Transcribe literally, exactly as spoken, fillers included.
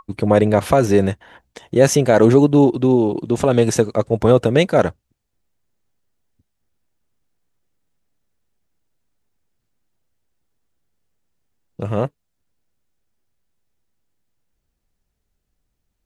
o que o Maringá fazer, né? E assim, cara, o jogo do, do, do Flamengo você acompanhou também, cara? Aham.